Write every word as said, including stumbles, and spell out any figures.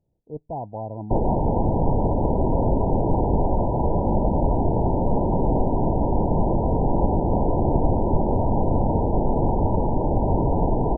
epävarma.